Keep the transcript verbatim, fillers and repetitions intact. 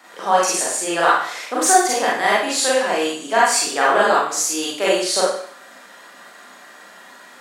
開始實施㗎啦。咁申請人呢，必須係而家持有咧臨時技術